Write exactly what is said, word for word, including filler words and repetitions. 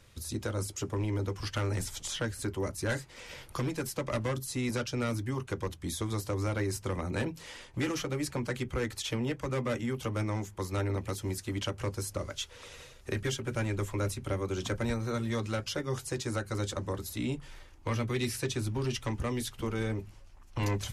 I teraz przypomnijmy, dopuszczalne jest w trzech sytuacjach. Komitet Stop Aborcji zaczyna zbiórkę podpisów, został zarejestrowany. Wielu środowiskom taki projekt się nie podoba i jutro będą w Poznaniu na placu Mickiewicza protestować. Pierwsze pytanie do Fundacji Prawo do Życia. Pani Natalio, dlaczego chcecie zakazać aborcji? Można powiedzieć, chcecie zburzyć kompromis, który trwa